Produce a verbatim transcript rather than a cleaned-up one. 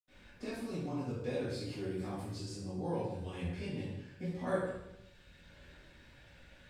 Definitely one of the better security conferences in the world, in my opinion, in part